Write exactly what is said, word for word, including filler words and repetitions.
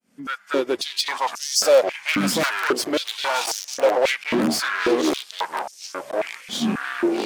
but uh, the two teams will face uh, Fort Smith as